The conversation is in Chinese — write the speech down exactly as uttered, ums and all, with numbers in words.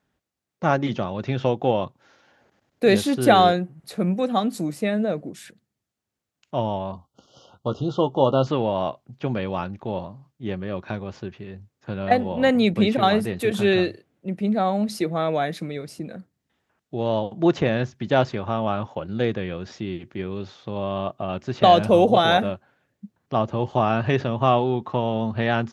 大逆转我听说过，对，是也是讲陈步堂祖先的故事。哦，我听说过，但是我就没玩过，也没有看过视频，可哎，能那你我回平常去晚点去就看看。是你平常喜欢玩什么游戏呢？我目前比较喜欢玩魂类的游戏，比如说呃之老前很头环。火的老头环、黑神话、悟空、黑暗